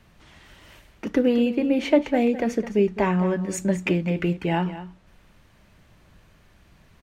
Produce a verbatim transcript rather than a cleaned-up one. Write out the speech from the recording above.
Dydw i ddim eisiau dweud os ydw i dal yn ysmygu neu beidio.